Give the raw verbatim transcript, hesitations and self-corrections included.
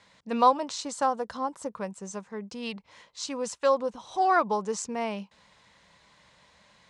The moment she saw the consequences of her deed, she was filled with horrible dismay.